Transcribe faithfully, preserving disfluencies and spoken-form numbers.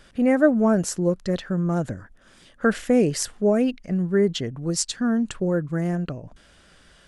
He never once looked at her mother. Her face, white and rigid, was turned toward Randall.